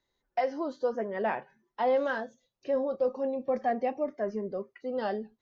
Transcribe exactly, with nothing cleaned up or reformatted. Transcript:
Es justo señalar, además, que junto con importante aportación doctrinal,